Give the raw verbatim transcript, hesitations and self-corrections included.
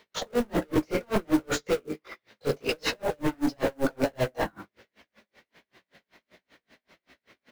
tot i això va menjar un gal de gatà.